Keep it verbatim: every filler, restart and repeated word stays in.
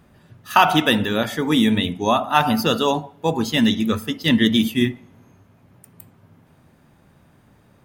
哈皮本德是位于美国阿肯色州波普县的一个非建制地区。